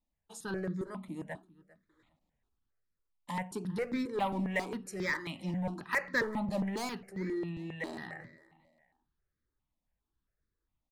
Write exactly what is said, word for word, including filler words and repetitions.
أصلا لبنوكيو ده. هتكدبي لو لقيت يعني المج... حتى المجاملات وال